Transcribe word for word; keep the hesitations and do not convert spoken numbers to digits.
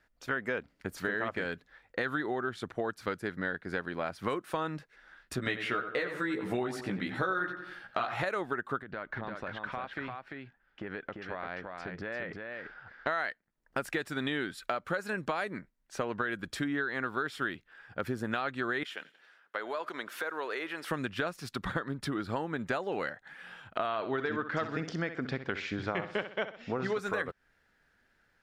It's very good. It's very good. Every order supports Vote Save America's Every Last Vote Fund to make sure every voice can be heard. Uh, head over to crooked dot com slash coffee. Give it a try today. All right, let's get to the news. Uh, President Biden celebrated the two-year anniversary of his inauguration by welcoming federal agents from the Justice Department to his home in Delaware, uh, where they were covering... Do you think you make them take their shoes off? What is he wasn't the there.